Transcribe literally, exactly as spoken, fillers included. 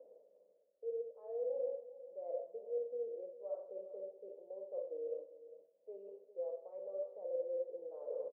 It is ironic that dignity is what patients seek most of the day, face their final challenges in life.